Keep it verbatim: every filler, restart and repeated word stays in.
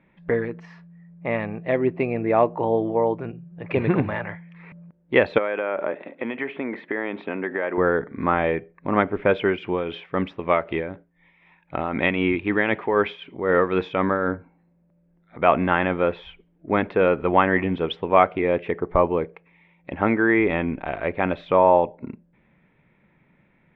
spirits, and everything in the alcohol world in a chemical manner. Yeah, so I had a, an interesting experience in undergrad where my one of my professors was from Slovakia, um, and he, he ran a course where over the summer, about nine of us went to the wine regions of Slovakia, Czech Republic, and Hungary, and I, I kind of saw